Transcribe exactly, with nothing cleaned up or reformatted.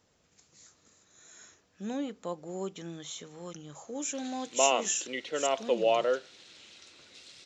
Ну и Погодин на сегодня хуже молчишь. Mom, can you turn off the water?